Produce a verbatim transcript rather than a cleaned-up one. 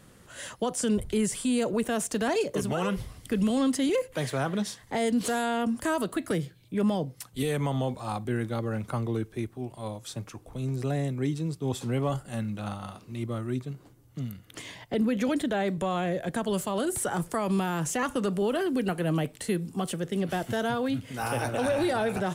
Watson is here with us today Good as well. Good morning. Good morning to you. Thanks for having us. And um, Carver, quickly, your mob. Yeah, my mob are Birregurra and Kungaloo people of Central Queensland regions, Dawson River and uh, Nebo region. Mm. And we're joined today by a couple of fellas uh, from uh, south of the border. We're not going to make too much of a thing about that, are we? nah, nah. We are over the